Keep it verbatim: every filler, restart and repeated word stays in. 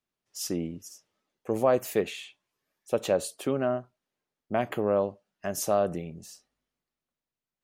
seas provide fish such as tuna, mackerel, and sardines.